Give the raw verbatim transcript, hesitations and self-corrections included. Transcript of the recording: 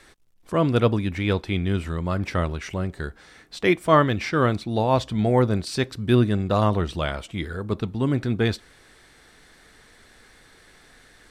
From the W G L T Newsroom, I'm Charlie Schlenker. State Farm Insurance lost more than six billion dollars last year, but the Bloomington-based